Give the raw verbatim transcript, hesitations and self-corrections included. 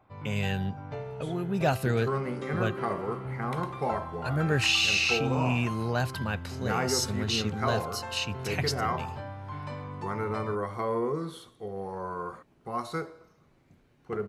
and we got through it. Turn the inner cover counterclockwise. I remember she left my place, and when she left, she texted me. Run it under a hose or faucet. Put it